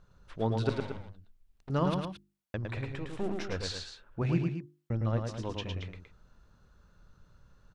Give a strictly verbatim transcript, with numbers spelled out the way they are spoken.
wandered... No, and came to a fortress, where he for a night's lodging.